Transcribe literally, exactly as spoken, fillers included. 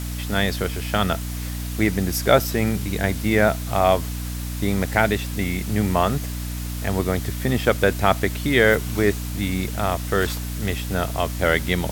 Shnayos Rosh Hashanah. We have been discussing the idea of being Mekadesh, the new month, and we're going to finish up that topic here with the uh, first Mishnah of Parag Gimel.